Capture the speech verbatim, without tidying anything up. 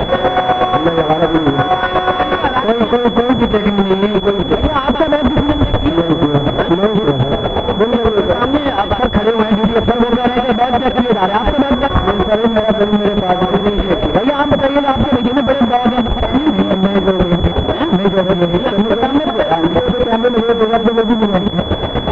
कोई कोई भी टेक्निक नहीं, कोई आपका नाम सामने अफसर खड़े हुए हैं, ड्यूटी अफसर बोल रहे हैं कि बैग चेक किए जा रहे हैं, आपका बैग सर मेरा बैग मेरे पास भैया आप बताइए आपके भैया में बड़े बैग हैं, नहीं जो नहीं जो कैमरे में वो भी नहीं